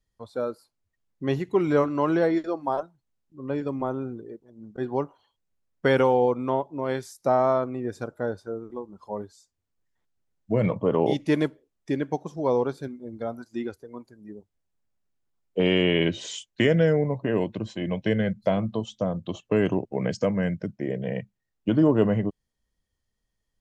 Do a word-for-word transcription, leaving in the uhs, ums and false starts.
O sea, s- México le- no le ha ido mal, no le ha ido mal en, en béisbol, pero no, no está ni de cerca de ser de los mejores. Bueno, Y pero tiene, tiene pocos jugadores en, en grandes ligas, tengo entendido. eh, s- tiene uno que otro, sí, no tiene tantos, tantos, pero honestamente tiene, yo digo que México